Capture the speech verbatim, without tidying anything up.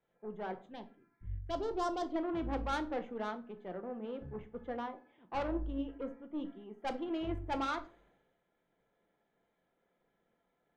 पूजा अर्चना की। सभी ब्राह्मणजनों ने भगवान परशुराम के चरणों में पुष्प चढ़ाए और उनकी स्तुति की। सभी ने समाज